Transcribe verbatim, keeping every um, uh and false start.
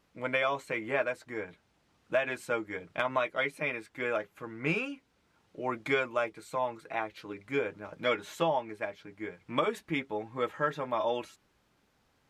when they all say, yeah, that's good. That is so good. And I'm like, are you saying it's good like for me? Or good like the song's actually good? No, no, the song is actually good. Most people who have heard some of my old